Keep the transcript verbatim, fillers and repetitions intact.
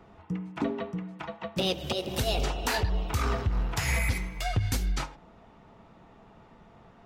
Baby dip.